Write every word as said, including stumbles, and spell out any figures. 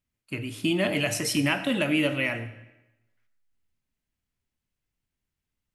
que origina el asesinato en la vida real.